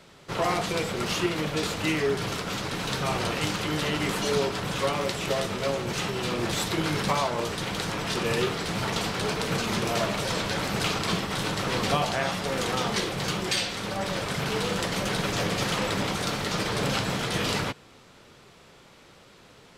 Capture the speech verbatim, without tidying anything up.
Process of machining this gear on an eighteen eighty-four Browning sharp milling machine under steam power today. And, uh, we're about halfway around.